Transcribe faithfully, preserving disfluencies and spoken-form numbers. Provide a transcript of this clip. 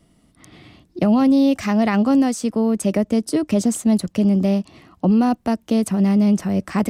영원히 강을 안 건너시고 제 곁에 쭉 계셨으면 좋겠는데 엄마 아빠께 전하는 저의 가득